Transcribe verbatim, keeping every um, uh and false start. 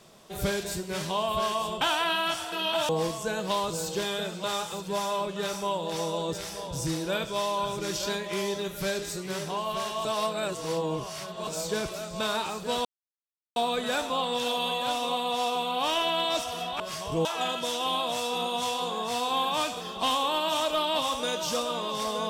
فتنه ها حوزه هاست که مأوای ماست، زیر بارش این فتنه ها داغ زور هاست که مأوای ماست. رو امان آرام جان